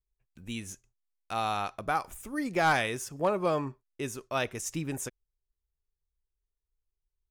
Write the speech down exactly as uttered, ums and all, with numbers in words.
these uh, about three guys. One of them is like a Steven